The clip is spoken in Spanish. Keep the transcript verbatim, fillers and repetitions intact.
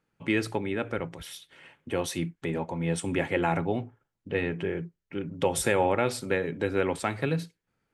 pides comida, pero pues yo sí pido comida. Es un viaje largo de, de- de doce horas de- desde Los Ángeles.